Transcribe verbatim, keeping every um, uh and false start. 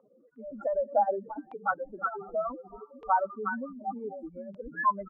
que se interessaram em participar dessa discussão, para que os municípios, né, principalmente